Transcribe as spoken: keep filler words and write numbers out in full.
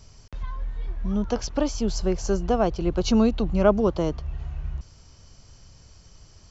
Ну так спроси у своих создавателей почему youtube не работает